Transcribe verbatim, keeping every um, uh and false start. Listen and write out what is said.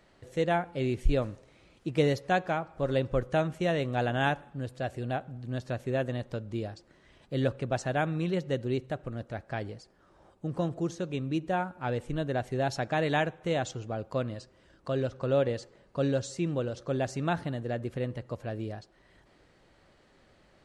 tercera edición y que destaca por la importancia de engalanar nuestra ciudad, nuestra ciudad en estos días, en los que pasarán miles de turistas por nuestras calles. Un concurso que invita a vecinos de la ciudad a sacar el arte a sus balcones, con los colores, con los símbolos, con las imágenes de las diferentes cofradías.